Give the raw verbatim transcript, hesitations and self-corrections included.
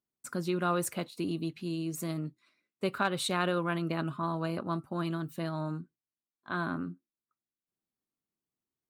because you would always catch the E V Ps, and they caught a shadow running down the hallway at one point on film. Um,